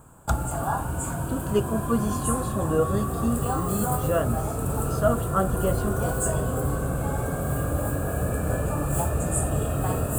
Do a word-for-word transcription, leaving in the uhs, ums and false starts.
Toutes les compositions sont de Ricky Lee Jones, sauf indication contraire.